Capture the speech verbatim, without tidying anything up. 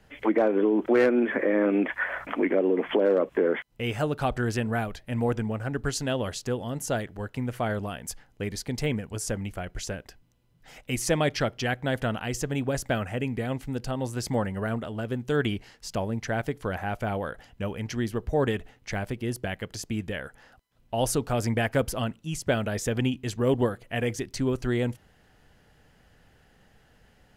We got a little wind and we got a little flare up there. A helicopter is en route and more than one hundred personnel are still on site working the fire lines. Latest containment was seventy-five percent. A semi-truck jackknifed on I seventy westbound heading down from the tunnels this morning around eleven thirty, stalling traffic for a half hour. No injuries reported. Traffic is back up to speed there. Also causing backups on eastbound I seventy is roadwork at exit two oh three and